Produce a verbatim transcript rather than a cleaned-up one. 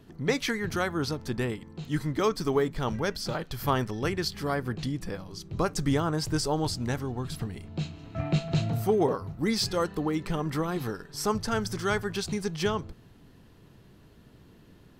Make sure your driver is up to date. You can go to the Wacom website to find the latest driver details, but to be honest, this almost never works for me. four. Restart the Wacom driver. Sometimes the driver just needs a jump.